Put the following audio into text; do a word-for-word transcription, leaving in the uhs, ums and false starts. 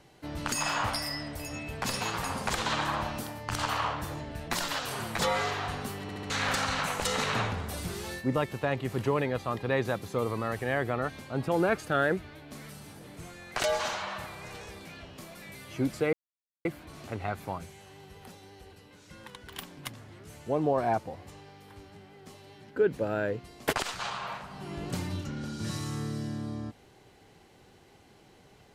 We'd like to thank you for joining us on today's episode of American Air Gunner. Until next time, shoot safe and have fun. One more apple. Goodbye.